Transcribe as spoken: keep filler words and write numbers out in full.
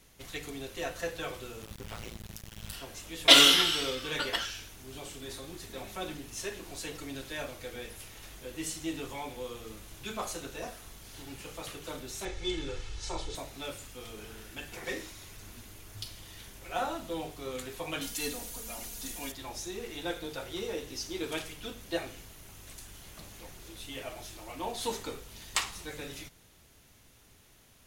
et très communauté à treize heures de, de Paris, donc situé sur la commune de, de la Guerche. Vous vous en souvenez sans doute, c'était en fin deux mille dix-sept, le conseil communautaire donc, avait euh, décidé de vendre euh, deux parcelles de terre pour une surface totale de cinq mille cent soixante-neuf euh, mètres carrés. Voilà, donc euh, les formalités donc, ben, ont été lancées et l'acte notarié a été signé le vingt-huit août dernier. Donc le dossier a avancé normalement, sauf que c'est là que la difficulté.